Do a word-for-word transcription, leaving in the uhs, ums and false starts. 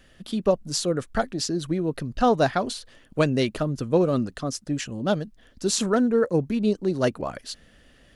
keep up this sort of practices, we will compel the House, when they come to vote on the constitutional amendment, to surrender obediently likewise.